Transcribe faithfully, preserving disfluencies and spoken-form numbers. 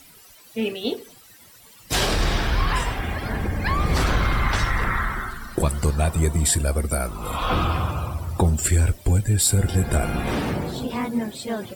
¿Amy? Cuando nadie dice la verdad, confiar puede ser letal. She had no children.